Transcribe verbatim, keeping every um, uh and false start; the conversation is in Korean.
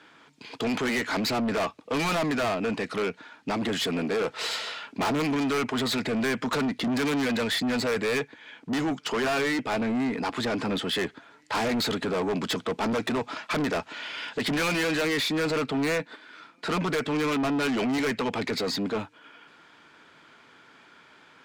동포에게 감사합니다, 응원합니다는 댓글을 남겨주셨는데요. 많은 분들 보셨을 텐데 북한 김정은 위원장 신년사에 대해 미국 조야의 반응이 나쁘지 않다는 소식, 다행스럽기도 하고 무척 또 반갑기도 합니다. 김정은 위원장의 신년사를 통해 트럼프 대통령을 만날 용의가 있다고 밝혔지 않습니까?